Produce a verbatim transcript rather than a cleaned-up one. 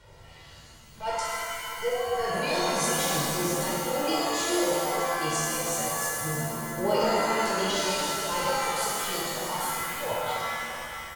But the, the real decision is that only the children of these cassettes who were in the initiated by the prosecutor of the court